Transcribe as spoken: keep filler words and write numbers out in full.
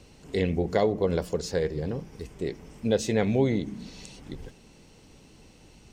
en Bukavu con la Fuerza Aérea, ¿no? Este, una escena muy...